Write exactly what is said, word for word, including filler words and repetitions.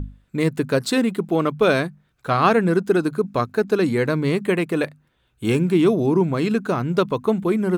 நேத்து கச்சேரிக்கு போனப்ப காரை நிறுத்துறதுக்கு பக்கத்துல இடமே கிடைக்கல, எங்கேயோ ஒரு மைலுக்கு அந்தப் பக்கம் போய் நிறுத்துனோம்.